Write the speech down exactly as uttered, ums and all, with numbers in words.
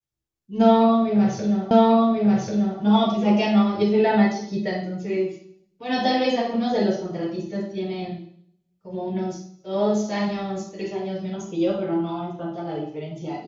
No, me imagino, no, me imagino. No, pues acá no, yo soy la más chiquita, entonces, bueno, tal vez algunos de los contratistas tienen como unos dos años, tres años menos que yo, pero no es tanta la diferencia.